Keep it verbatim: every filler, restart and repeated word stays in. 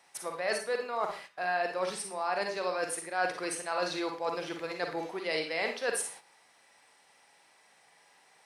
smo bezbedno, e, došli smo u Aranđelovac, grad koji se nalazi u podnožju planina Bukulja i Venčac.